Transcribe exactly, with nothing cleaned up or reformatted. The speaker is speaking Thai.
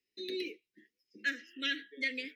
อ่ะมายังไง